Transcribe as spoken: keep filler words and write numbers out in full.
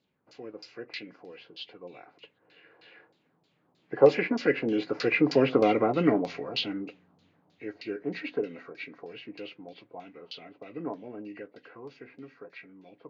for the friction forces to the left. The coefficient of friction is the friction force divided by the normal force, and if you're interested in the friction force, you just multiply both sides by the normal, and you get the coefficient of friction multiplied